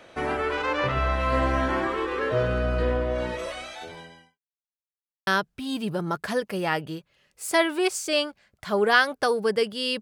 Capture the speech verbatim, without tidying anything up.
ꯄꯤꯔꯤꯕ ꯃꯈꯜ ꯀꯌꯥꯒꯤ ꯁꯔꯕꯤꯁꯁꯤꯡ ꯊꯧꯔꯥꯡ ꯇꯧꯕꯗꯒꯤ